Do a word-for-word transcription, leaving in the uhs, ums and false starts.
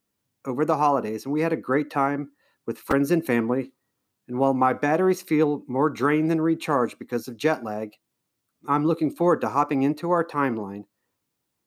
over the holidays, and we had a great time with friends and family. And while my batteries feel more drained than recharged because of jet lag, I'm looking forward to hopping into our timeline